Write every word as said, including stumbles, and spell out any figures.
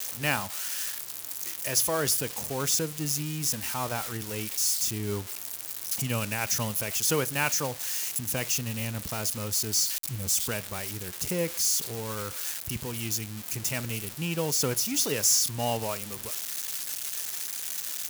Now, as far as the course of disease and how that relates to, you know, a natural infection. So with natural infection and anaplasmosis, you know, spread by either ticks or people using contaminated needles. So it's usually a small volume of blood.